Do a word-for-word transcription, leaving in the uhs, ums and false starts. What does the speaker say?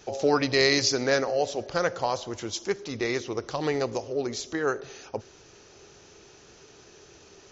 forty days, and then also Pentecost, which was fifty days with the coming of the Holy Spirit.